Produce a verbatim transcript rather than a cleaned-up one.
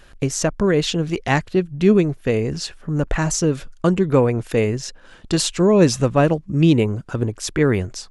a separation of the active doing phase from the passive undergoing phase destroys the vital meaning of an experience.